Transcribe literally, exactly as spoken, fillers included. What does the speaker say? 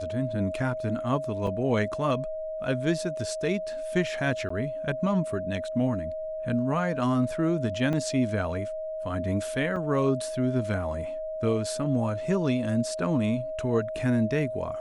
President and captain of the La Boy Club, I visit the State Fish Hatchery at Mumford next morning and ride on through the Genesee Valley, finding fair roads through the valley, though somewhat hilly and stony toward Canandaigua.